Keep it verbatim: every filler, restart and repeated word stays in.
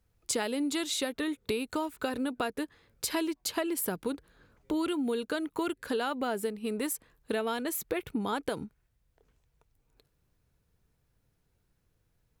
Challenger shuttle take of کرنہٕ پتہٕ چھلہِ چھلہِ سپُد پوٗرٕ ملکن کوٚر خلابازن ہنٛدس روانس پیٹھ ماتم۔